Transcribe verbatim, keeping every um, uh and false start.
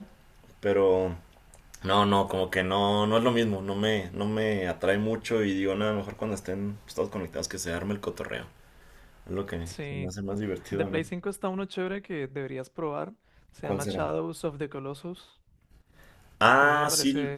Pero no, no, como que no, no es lo mismo, no me, no me atrae mucho y digo, nada, mejor cuando estén pues, todos conectados que se arme el cotorreo. Es lo que se me Sí. hace más divertido De a Play mí. cinco está uno chévere que deberías probar. Se ¿Cuál llama será? Shadows of the Colossus. A mí me Ah, sí, parece